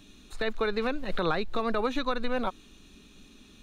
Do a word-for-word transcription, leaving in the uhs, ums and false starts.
Subscribe করে দিবেন, একটা লাইক কমেন্ট অবশ্যই করে দিবেন।